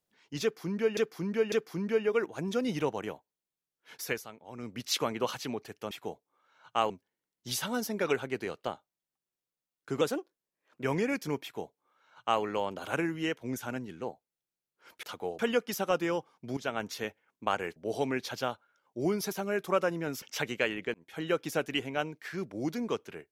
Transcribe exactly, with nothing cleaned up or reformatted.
이제 분별력, 분별력, 분별력을 완전히 잃어버려 세상 어느 미치광이도 하지 못했던 피고 아음 이상한 생각을 하게 되었다. 그것은 명예를 드높이고 아울러 나라를 위해 봉사하는 일로 타고 편력기사가 되어 무장한 채 말을 모험을 찾아 온 세상을 돌아다니면서 자기가 읽은 편력기사들이 행한 그 모든 것들을